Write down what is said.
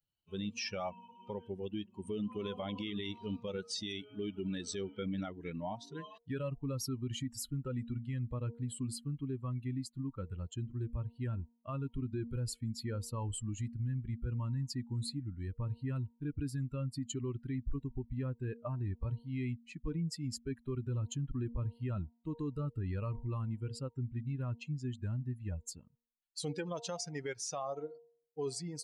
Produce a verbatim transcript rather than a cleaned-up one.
venit și a propovăduit cuvântul Evangheliei Împărăției lui Dumnezeu pe meleagurile noastre. Ierarhul a săvârșit Sfânta Liturghie în paraclisul Sfântul Evanghelist Luca de la Centrul Eparhial. Alături de preasfinția sa au slujit membrii permanenței Consiliului Eparhial, reprezentanții celor trei protopopiate ale eparhiei și părinții inspectori de la Centrul Eparhial. Totodată, ierarhul a aniversat împlinirea a cincizeci de ani de viață. Suntem la acest aniversar, o zi